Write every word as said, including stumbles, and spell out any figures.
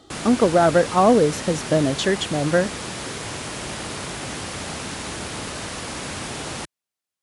Uncle Robert always has been a church member.